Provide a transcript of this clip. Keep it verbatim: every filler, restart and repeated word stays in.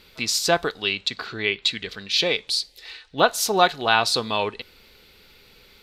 these separately to create two different shapes. Let's select lasso mode